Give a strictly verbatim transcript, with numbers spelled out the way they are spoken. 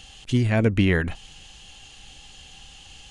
He had a beard.